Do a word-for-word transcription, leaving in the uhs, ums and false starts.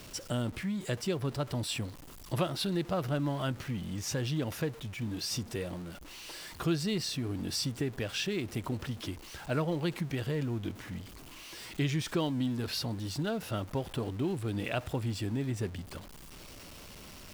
Un puits attire votre attention. Enfin, ce n'est pas vraiment un puits, il s'agit en fait d'une citerne. Creuser sur une cité perchée était compliqué, alors on récupérait l'eau de pluie. Et jusqu'en mille neuf cent dix-neuf, un porteur d'eau venait approvisionner les habitants.